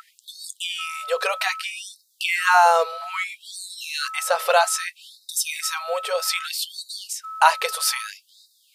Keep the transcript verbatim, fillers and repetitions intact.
Y yo creo que aquí queda muy esa frase que se dice mucho: si lo sueñas, haz que suceda.